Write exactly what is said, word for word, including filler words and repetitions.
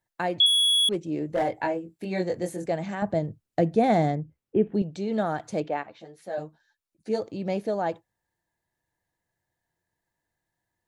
I with you that I fear that this is going to happen again if we do not take action. So feel you may feel like